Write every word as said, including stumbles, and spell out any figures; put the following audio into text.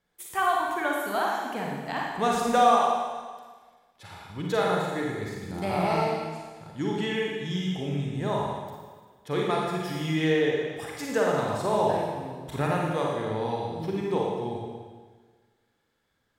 스타허브 플러스와 함께합니다. 고맙습니다. 자, 문자 하나 소개해드리겠습니다. 네. 육일이공님이요. 저희 마트 주위에 확진자가 나와서 불안하기도 하고요. 손님도 없고